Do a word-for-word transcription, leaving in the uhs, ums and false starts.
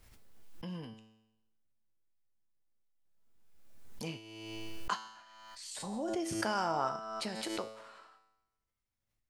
うん。ね。あ、そうですか。じゃあちょっと